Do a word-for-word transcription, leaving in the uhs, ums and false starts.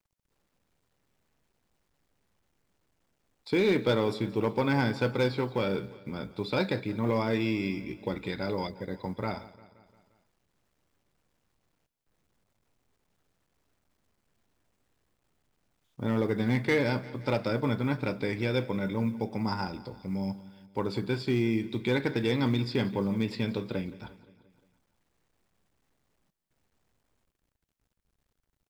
Sí, pero si tú lo pones a ese precio, pues ma- tú sabes que aquí no lo hay, y cualquiera lo va a querer comprar. Bueno, lo que tienes que ah, tratar de ponerte una estrategia de ponerlo un poco más alto, como por decirte, si tú quieres que te lleguen a mil cien, ponlo en mil ciento treinta.